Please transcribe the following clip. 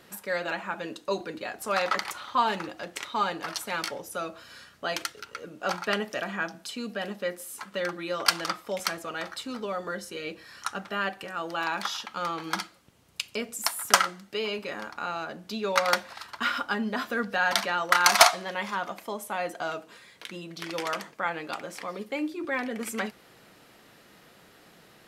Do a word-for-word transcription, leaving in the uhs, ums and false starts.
mascara that I haven't opened yet. So I have a ton, a ton of samples. So like of Benefit, I have two Benefits, they're real, and then a full-size one. I have two Laura Mercier, a Bad Gal Lash, um, It's So Big, uh, Dior, another Bad Gal Lash, and then I have a full size of the Dior. Brandon got this for me. Thank you, Brandon. This is my